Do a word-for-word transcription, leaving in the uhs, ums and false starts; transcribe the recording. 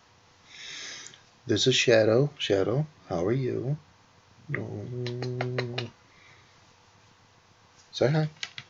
This is Shadow. Shadow, how are you? Say hi.